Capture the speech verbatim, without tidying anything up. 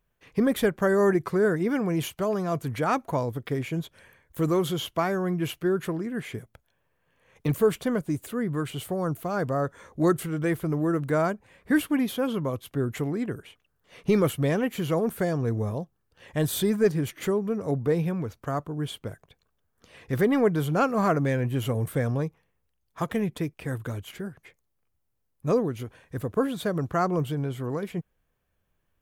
He makes that priority clear even when he's spelling out the job qualifications for those aspiring to spiritual leadership. In First Timothy three, verses four and five, our word for today from the Word of God, here's what he says about spiritual leaders. He must manage his own family well and see that his children obey him with proper respect. If anyone does not know how to manage his own family, how can he take care of God's church? In other words, if a person's having problems in his relationship,